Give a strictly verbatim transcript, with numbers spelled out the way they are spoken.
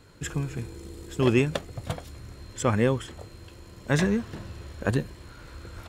ايش كمان في؟ شنو ذي؟ صح نيوس؟ ايش هذي؟